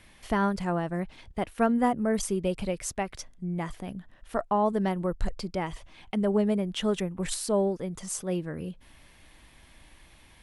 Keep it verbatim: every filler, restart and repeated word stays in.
found, however, that from that mercy they could expect nothing, for all the men were put to death, and the women and children were sold into slavery.